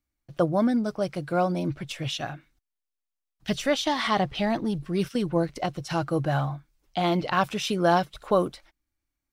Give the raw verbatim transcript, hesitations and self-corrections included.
The woman looked like a girl named Patricia. Patricia had apparently briefly worked at the Taco Bell, and after she left, quote,